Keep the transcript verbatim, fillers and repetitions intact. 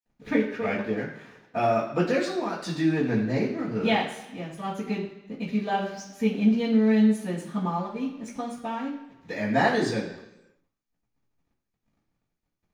Pretty cool. right there. Uh, but there's a lot to do in the neighborhood. Yes, yes, lots of good. If you love seeing Indian ruins, there's Hamalavi is close by. And that is a